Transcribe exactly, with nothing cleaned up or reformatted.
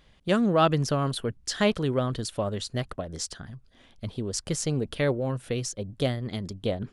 Young Robin's arms were tightly round his father's neck by this time, and he was kissing the careworn face again and again.